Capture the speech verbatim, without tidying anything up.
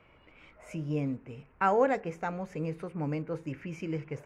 Siguiente. Ahora que estamos en estos momentos difíciles que